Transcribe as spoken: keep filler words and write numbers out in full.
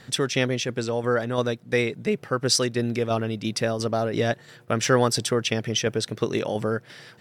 Tour Championship is over. I know that they, they purposely didn't give out any details about it yet, but I'm sure once the Tour Championship is completely over,